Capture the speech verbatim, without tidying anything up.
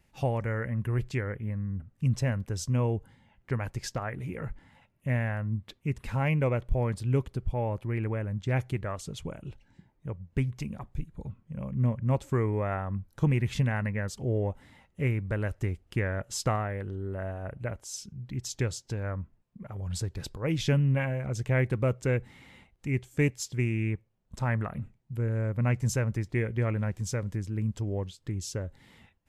harder and grittier in intent. There's no dramatic style here. And it kind of at points looked the part really well, and Jackie does as well. You know, beating up people, you know, no, not through um, comedic shenanigans or a balletic uh, style. Uh, that's it's just um, I want to say desperation uh, as a character, but uh, it fits the timeline. The the nineteen seventies, the, the early nineteen seventies lean towards these uh,